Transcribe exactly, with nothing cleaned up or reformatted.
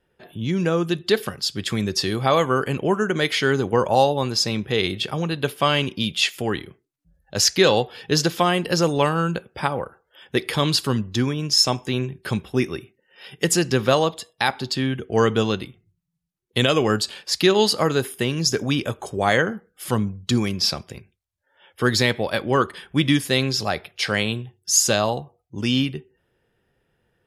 You know the difference between the two. However, in order to make sure that we're all on the same page, I want to define each for you. A skill is defined as a learned power that comes from doing something completely. It's a developed aptitude or ability. In other words, skills are the things that we acquire from doing something. For example, at work, we do things like train, sell, lead.